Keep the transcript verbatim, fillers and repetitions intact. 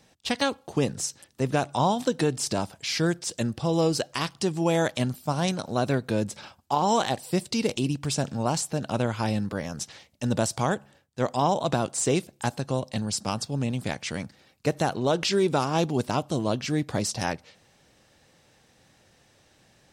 Check out Quince. They've got all the good stuff, shirts and polos, activewear, and fine leather goods, all at fifty to eighty percent less than other high-end brands. And the best part? They're all about safe, ethical, and responsible manufacturing. Get that luxury vibe without the luxury price tag.